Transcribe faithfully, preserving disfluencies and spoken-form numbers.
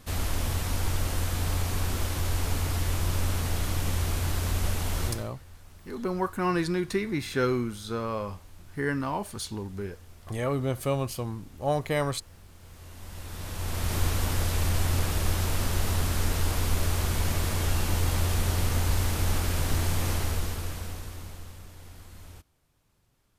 You know, you've been working on these new T V shows uh, here in the office a little bit. Yeah, we've been filming some on-camera stuff.